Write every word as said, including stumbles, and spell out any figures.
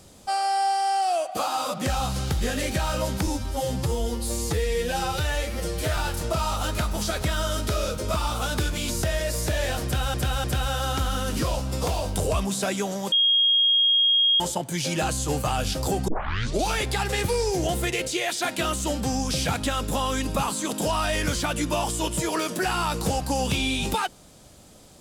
Par bien, bien égal, on coupe, on compte, c'est la règle. Quatre par, un quart pour chacun, deux par, un demi, c'est certain. Yo, oh, trois moussaillons sans pugilat sauvage, croco. Ouais, calmez-vous, on fait des tiers, chacun son bout. Chacun prend une part sur trois et le chat du bord saute sur le plat. Crocori, pas